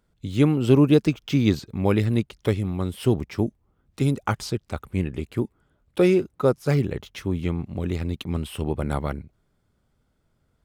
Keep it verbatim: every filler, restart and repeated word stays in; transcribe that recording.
یِم ضروٗرِیاتٕکۍ چیز مٔلۍ ہینٕکۍ تۄہہِ منصوٗبہٕ چھِو تِہٕنٛدۍ اٹھ سٹی تخمینہٕ لیکھِو تُہۍ کۭژاہہِ لٹہِ چھِو یِم مٔلۍ ہینٕکۍ منصوٗبہٕ بناوان۔